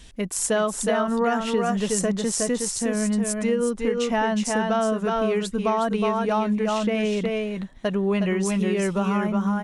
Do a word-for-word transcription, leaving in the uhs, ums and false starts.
Itself down rushes into such a cistern, and still perchance above appears the body of yonder shade that winters here behind.